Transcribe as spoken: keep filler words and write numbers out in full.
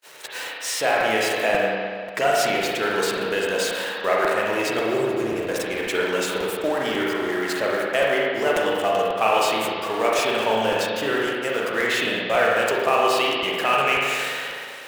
savviest and gutsiest journalist in the business. Robert Henley is an award-winning investigative journalist with a forty-year career. He's covered every level of public policy, from corruption, homeland security, immigration, environmental policy, the economy.